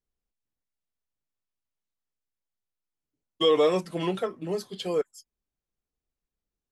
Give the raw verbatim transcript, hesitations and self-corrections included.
La verdad, no, como nunca, no he escuchado de eso.